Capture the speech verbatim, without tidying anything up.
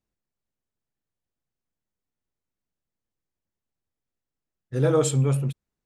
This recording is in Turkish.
Helal olsun dostum.